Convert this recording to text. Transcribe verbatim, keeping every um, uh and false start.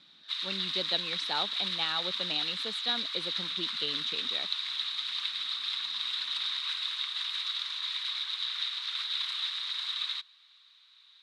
when you did them yourself, and now with the Mani system is a complete game changer.